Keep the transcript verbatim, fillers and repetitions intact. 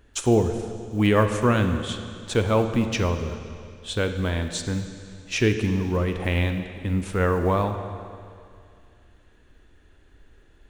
Fourth, we are friends to help each other, said Manston, shaking the right hand in farewell.